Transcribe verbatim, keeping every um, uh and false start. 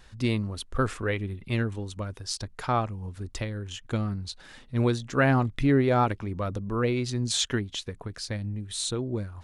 din was perforated at intervals by the staccato of the Terror's guns, and was drowned periodically by the brazen screech that Quicksand knew so well.